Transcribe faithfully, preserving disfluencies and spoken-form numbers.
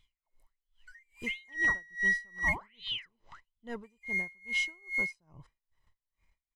If anybody can summon anybody, nobody can ever be sure of herself.